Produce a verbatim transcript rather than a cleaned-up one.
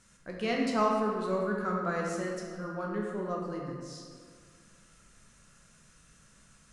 Again, Telford was overcome by a sense of her wonderful loveliness.